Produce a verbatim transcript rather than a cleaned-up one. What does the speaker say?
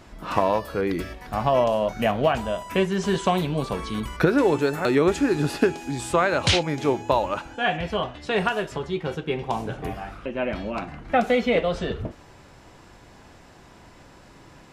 好，可以。然后两万的这只是双萤幕手机，可是我觉得它有个缺点就是你摔了后面就爆了。对，没错，所以它的手机壳是边框的。来，再加两万，像这些也都是。